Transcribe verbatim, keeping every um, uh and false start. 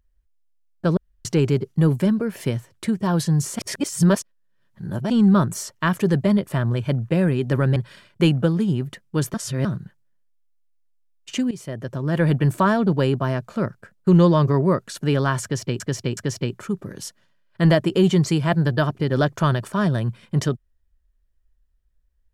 The letter is dated November fifth, two thousand six, nineteen months after the Bennett family had buried the remains they believed was the son. Shuey said that the letter had been filed away by a clerk who no longer works for the Alaska State, State, State Troopers, and that the agency hadn't adopted electronic filing until